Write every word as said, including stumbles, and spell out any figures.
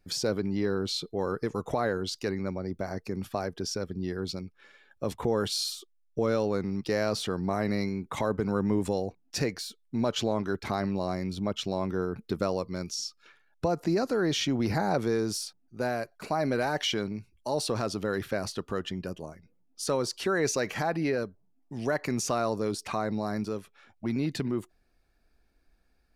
seven years, or it requires getting the money back in five to seven years. And of course, oil and gas or mining, carbon removal takes much longer timelines, much longer developments. But the other issue we have is that climate action also has a very fast approaching deadline. So I was curious, like, how do you reconcile those timelines of we need to move